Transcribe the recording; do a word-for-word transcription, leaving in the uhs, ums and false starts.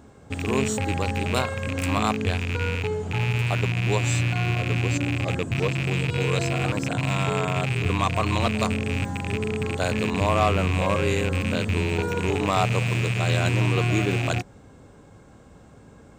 Terus tiba-tiba maaf ya, ada bos, ada bos, ada bos punya perusahaan yang sangat bermapan banget lah. Entah itu moral dan moral, entah itu rumah ataupun kekayaannya melebihi dari pacar.